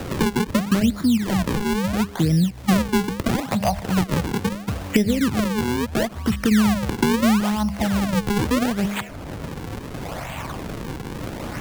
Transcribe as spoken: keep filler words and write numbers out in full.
Menschen, die gehen und auch wir reden über Selbstbestimmung, Wahren von